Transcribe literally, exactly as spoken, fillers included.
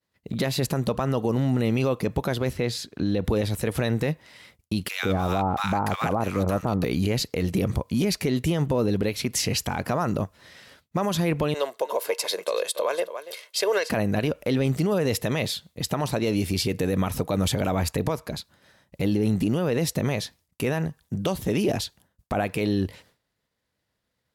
ya se están topando con un enemigo que pocas veces le puedes hacer frente y que va, va, va a acabar derrotando, y es el tiempo. Y es que el tiempo del Brexit se está acabando. Vamos a ir poniendo un poco fechas en todo esto, ¿vale? Según el calendario, el veintinueve de este mes, estamos a día diecisiete de marzo cuando se graba este podcast, el veintinueve de este mes, quedan doce días para que el